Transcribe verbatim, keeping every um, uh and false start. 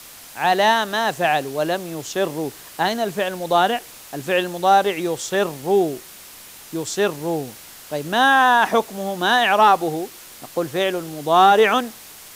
على ما فعلوا ولم يصروا. أين الفعل المضارع؟ الفعل المضارع يصر يصر. طيب ما حكمه؟ ما إعرابه؟ نقول فعل مضارع